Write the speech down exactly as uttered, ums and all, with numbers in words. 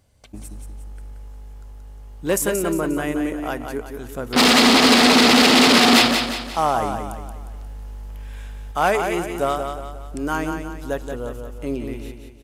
Lesson number nine में आज जो alphabet I I is the ninth letter of English.